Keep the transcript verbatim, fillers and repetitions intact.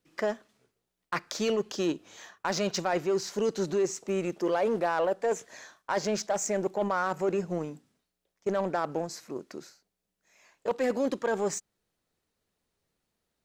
aquilo que a gente vai ver os frutos do Espírito lá em Gálatas, a gente está sendo como a árvore ruim, que não dá bons frutos. Eu pergunto para você,